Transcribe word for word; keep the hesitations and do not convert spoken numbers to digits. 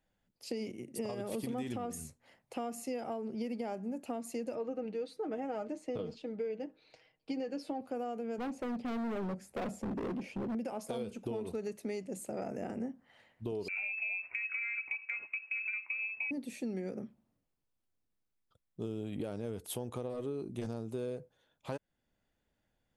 Şey, e, Sabit o fikirli zaman değilim tavs yani. tavsiye al, yeri geldiğinde tavsiye de alırım diyorsun ama herhalde senin Tabii. için böyle yine de son kararı veren sen kendin olmak istersin diye düşünüyorum. Bir de Aslan Burcu Evet, doğru. kontrol etmeyi de sever yani. Doğru. Ne düşünmüyorum. Ee, yani evet, son kararı genelde